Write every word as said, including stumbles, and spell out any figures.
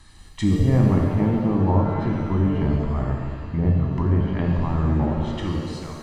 To him I hand the lofty British Empire, meant the British Empire lost to itself.